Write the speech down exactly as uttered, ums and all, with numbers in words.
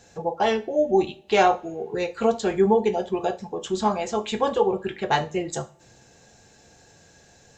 이거 깔고 뭐 입게 하고, 왜 그렇죠, 유목이나 돌 같은 거 조성해서 기본적으로 그렇게 만들죠.